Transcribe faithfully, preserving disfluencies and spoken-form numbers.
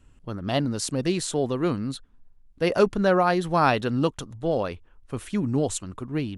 When the men in the smithy saw the runes, they opened their eyes wide and looked at the boy, for few Norsemen could read.